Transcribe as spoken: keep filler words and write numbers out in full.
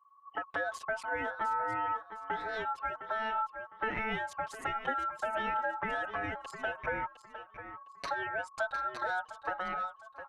Hands